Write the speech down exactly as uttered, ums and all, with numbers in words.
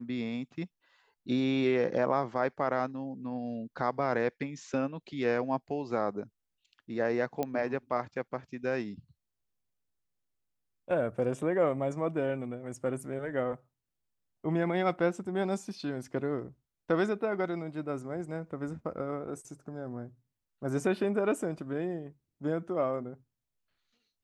ambiente e ela vai parar num, num cabaré pensando que é uma pousada. E aí a comédia parte a partir daí. É, parece legal, é mais moderno, né? Mas parece bem legal. O Minha Mãe é uma Peça também eu não assisti, mas quero. Talvez até agora no Dia das Mães, né? Talvez eu fa- eu assista com minha mãe. Mas esse eu achei interessante, bem, bem atual, né?